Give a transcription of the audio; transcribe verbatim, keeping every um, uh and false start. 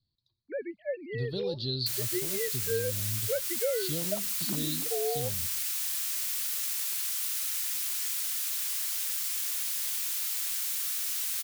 The villages are collectively named Cheong Sri Sing.